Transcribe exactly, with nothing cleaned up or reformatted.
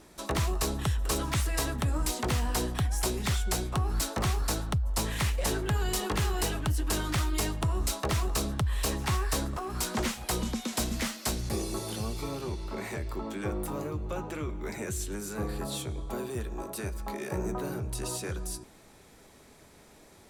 Потому что я люблю тебя, слышишь меня? Ох, ох. Я люблю, я люблю, я люблю тебя, но мне ох, ох, ах, ох. Трогай руку, я куплю твою подругу, если захочу. Поверь мне, детка, я не дам тебе сердце.